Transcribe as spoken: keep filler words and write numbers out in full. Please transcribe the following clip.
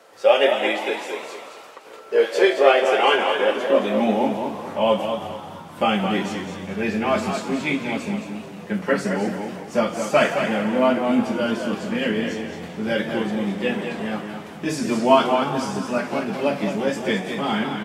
So I never use these things. There are two blades that I know, there's probably more. I've found this. These are nice and squishy, nice and compressible, so it's safe. You know, right into those sorts of areas without it causing any damage. Now, this is the white one, this is the black one. The black is less dense foam.